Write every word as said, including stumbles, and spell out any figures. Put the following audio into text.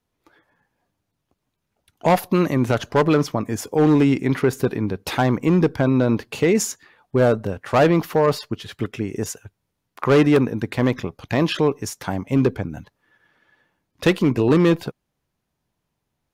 Often in such problems, one is only interested in the time-independent case where the driving force, which typically is a gradient in the chemical potential, is time-independent. Taking the limit